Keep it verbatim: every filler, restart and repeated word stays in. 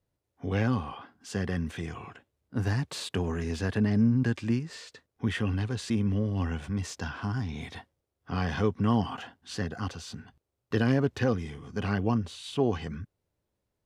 "Well," said Enfield, "that story is at an end at least. We shall never see more of Mister Hyde." "I hope not," said Utterson. "Did I ever tell you that I once saw him?"